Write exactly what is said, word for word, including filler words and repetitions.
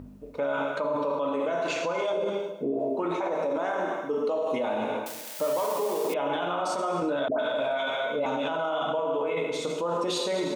كمتطلبات شويه وكل حاجه تمام بالضبط يعني. فبرضه يعني انا مثلا يعني انا برضه ايه السوفت وير تيستنج